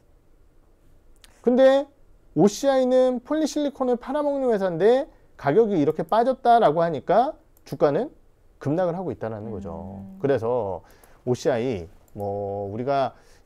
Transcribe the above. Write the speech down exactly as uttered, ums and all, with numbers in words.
근데 오씨아이는 폴리실리콘을 팔아먹는 회사인데 가격이 이렇게 빠졌다라고 하니까 주가는 급락을 하고 있다는 거죠. 음. 그래서 오씨아이 뭐 우리가